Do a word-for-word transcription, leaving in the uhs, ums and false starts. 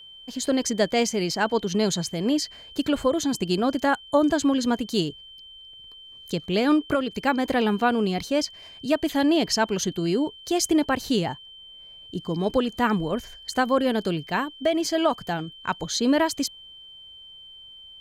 Τουλάχιστον εξήντα τέσσερις από τους νέους ασθενείς κυκλοφορούσαν στην κοινότητα όντας μολυσματικοί. Και πλέον προληπτικά μέτρα λαμβάνουν οι αρχές για πιθανή εξάπλωση του ιού και στην επαρχία. Η κομμόπολη Tamworth στα βορειοανατολικά μπαίνει σε lockdown από σήμερα στις